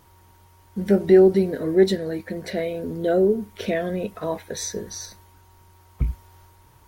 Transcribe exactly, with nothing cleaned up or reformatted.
The building originally contained no county offices.